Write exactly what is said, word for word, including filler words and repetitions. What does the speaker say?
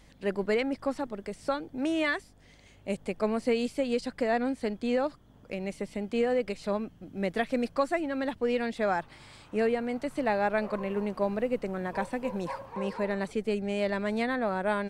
Recuperé mis cosas porque son mías, este, como se dice, y ellos quedaron sentidos en ese sentido de que yo me traje mis cosas y no me las pudieron llevar. Y obviamente se la agarran con el único hombre que tengo en la casa, que es mi hijo. Mi hijo eran las siete y media de la mañana, lo agarraron